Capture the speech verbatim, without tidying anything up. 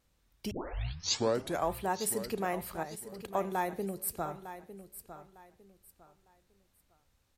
Die zweite Auflage sind gemeinfrei und online benutzbar.